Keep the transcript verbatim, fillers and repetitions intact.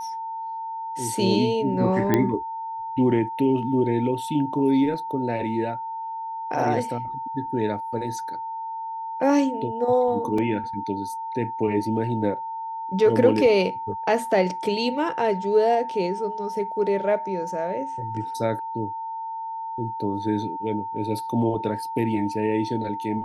Eso, y Sí, lo que te no. digo, duré, todos, duré los cinco días con la herida, todavía Ay, estaba como si estuviera fresca, ay, todos los cinco no. días, entonces te puedes imaginar Yo lo creo molesto. que hasta el clima ayuda a que eso no se cure rápido, ¿sabes? Exacto. Entonces, bueno, esa es como otra experiencia adicional que